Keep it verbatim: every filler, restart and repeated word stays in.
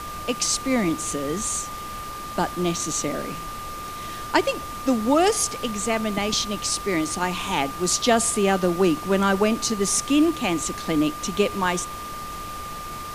experiences, but necessary. I think the worst examination experience I had was just the other week when I went to the skin cancer clinic to get my